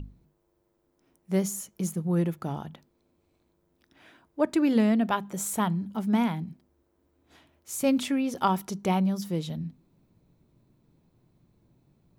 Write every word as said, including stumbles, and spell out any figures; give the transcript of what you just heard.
This is the word of God. What do we learn about the Son of Man? Centuries after Daniel's vision,